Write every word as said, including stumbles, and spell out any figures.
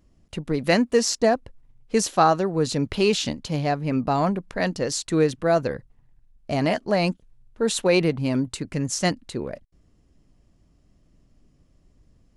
To prevent this step, his father was impatient to have him bound apprentice to his brother, and at length persuaded him to consent to it.